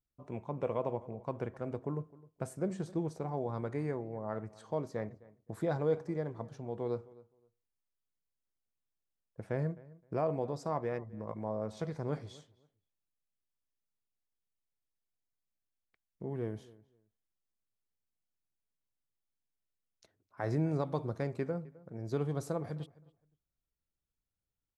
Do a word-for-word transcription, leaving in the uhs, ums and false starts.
مقدر غضبك ومقدر الكلام ده كله، بس ده مش اسلوبه الصراحه، هو همجيه وما عجبتنيش خالص يعني. وفي اهلاويه كتير يعني ما حبوش الموضوع ده. انت فاهم؟ لا الموضوع صعب يعني، ما ما- الشكل كان وحش. قول يا باشا. عايزين نظبط مكان كده ننزلوا فيه، بس انا ما بحبش.